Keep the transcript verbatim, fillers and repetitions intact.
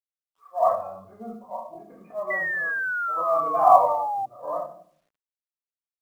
Right, we've been, we've been travelling for around an hour, is that right?